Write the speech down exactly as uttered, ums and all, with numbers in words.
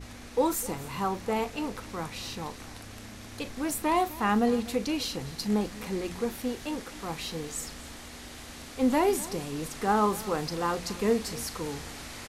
also held their ink brush shop. It was their family tradition to make calligraphy ink brushes. In those days, girls weren't allowed to go to school,